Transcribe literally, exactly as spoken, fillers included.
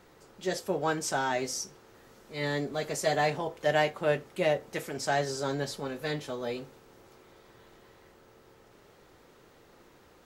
just for one size. And like I said, I hope that I could get different sizes on this one eventually.